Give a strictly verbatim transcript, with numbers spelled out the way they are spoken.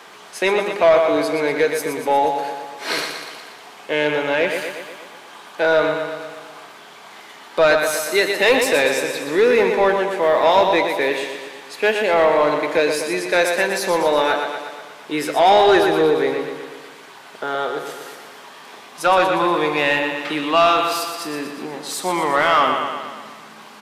Same with the Pacu, he's going to get some bulk and a knife. Um, but yeah, tank size, it's really important for all big fish, especially R one, because these guys tend to swim a lot. He's always moving. Uh, he's always moving and he loves to, you know, swim around.